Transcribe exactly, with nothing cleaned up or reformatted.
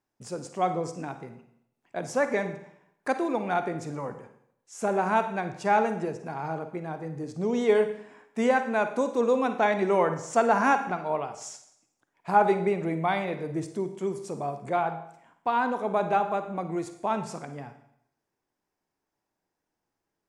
sa struggles natin. And second, katulong natin si Lord. Sa lahat ng challenges na haharapin natin this new year, tiyak na tutulungan tayo ni Lord sa lahat ng oras. Having been reminded of these two truths about God, paano ka ba dapat mag-respond sa Kanya?